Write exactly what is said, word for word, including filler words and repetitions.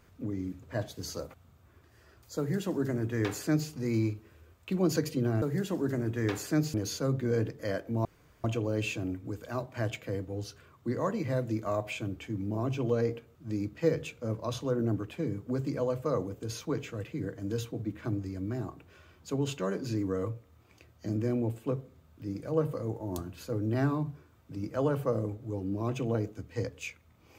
we patch this up. So here's what we're going to do. Since the Q one sixty-nine, so here's what we're going to do. Since it is so good at modulation without patch cables, we already have the option to modulate the pitch of oscillator number two with the L F O, with this switch right here, and this will become the amount. So we'll start at zero, and then we'll flip the L F O on. So now the L F O will modulate the pitch.